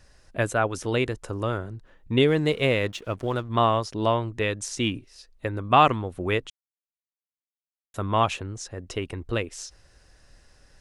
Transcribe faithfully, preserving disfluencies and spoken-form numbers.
as I was later to learn, nearing the edge of one of Mars' long-dead seas, in the bottom of which the Martians had taken place.